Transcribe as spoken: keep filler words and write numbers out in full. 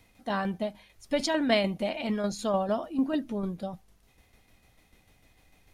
Specialmente, e non solo, in quel punto.